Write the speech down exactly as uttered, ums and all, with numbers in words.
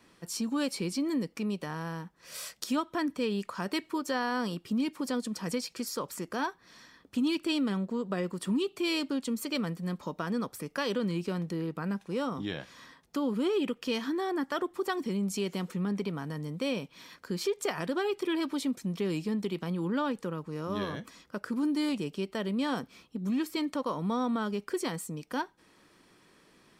지구에 죄 짓는 느낌이다. 기업한테 이 과대포장, 이 비닐포장 좀 자제시킬 수 없을까? 비닐테이프 말고, 말고 종이테이프를 좀 쓰게 만드는 법안은 없을까? 이런 의견들 많았고요. 예. 또 왜 이렇게 하나하나 따로 포장되는지에 대한 불만들이 많았는데 그 실제 아르바이트를 해보신 분들의 의견들이 많이 올라와 있더라고요. 예. 그러니까 그분들 얘기에 따르면 이 물류센터가 어마어마하게 크지 않습니까?